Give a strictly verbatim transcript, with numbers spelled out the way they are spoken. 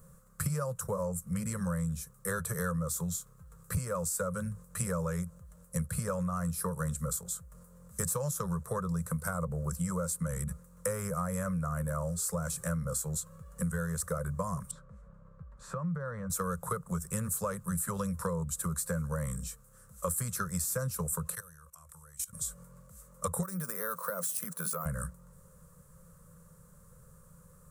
P L twelve medium-range air-to-air missiles, P L seven, P L eight, and P L nine short-range missiles. It's also reportedly compatible with U S-made A I M nine L M missiles and various guided bombs. Some variants are equipped with in-flight refueling probes to extend range, a feature essential for carrier operations. According to the aircraft's chief designer,